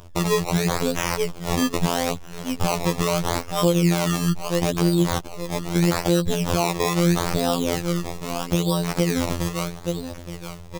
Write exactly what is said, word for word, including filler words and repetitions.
It was